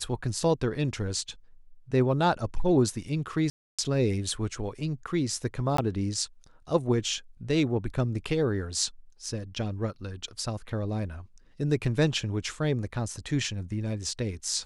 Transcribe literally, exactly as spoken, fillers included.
will consult their interest. They will not oppose the increase of slaves which will increase the commodities of which they will become the carriers, said John Rutledge of South Carolina, in the convention which framed the Constitution of the United States.